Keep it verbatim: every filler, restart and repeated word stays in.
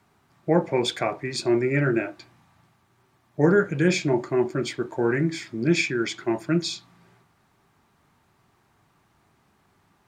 or post copies on the Internet. Order additional conference recordings from this year's conference